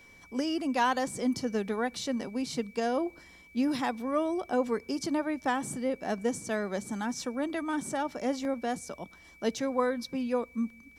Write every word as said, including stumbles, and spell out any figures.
lead and guide us into the direction that we should go. You have rule over each and every facet of this service, and I surrender myself as your vessel. Let your words be your